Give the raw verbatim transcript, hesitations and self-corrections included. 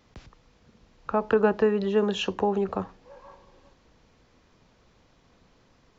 как приготовить джем из шиповника